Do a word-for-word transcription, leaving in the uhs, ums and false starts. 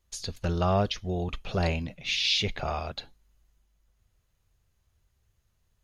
west of the large walled plain Schicard.